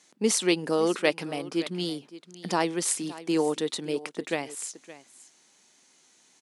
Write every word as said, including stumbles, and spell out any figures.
Miss Ringgold recommended me, and I received the order to make the dress.